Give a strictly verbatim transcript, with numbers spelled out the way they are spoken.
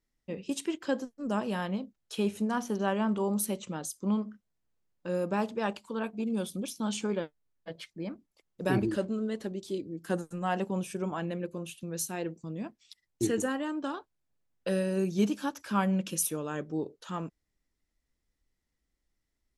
Evet, hiçbir kadın da yani keyfinden sezaryen doğumu seçmez. Bunun e, belki bir erkek olarak bilmiyorsundur. Sana şöyle açıklayayım. Hı Ben bir hı, kadınım ve tabii ki kadınlarla konuşurum, annemle konuştum vesaire bu konuyu. hı hı. Sezaryen da e, yedi kat karnını kesiyorlar bu tam